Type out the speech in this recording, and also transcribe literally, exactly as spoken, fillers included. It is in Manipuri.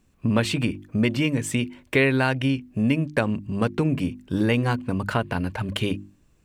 ꯃꯁꯤꯒꯤ ꯃꯤꯠꯌꯦꯡ ꯑꯁꯤ ꯀꯦꯔꯂꯥꯒꯤ ꯅꯤꯡꯇꯝ ꯃꯇꯨꯡꯒꯤ ꯂꯩꯉꯥꯛꯅ ꯃꯈꯥ ꯇꯥꯅ ꯊꯝꯈꯤ꯫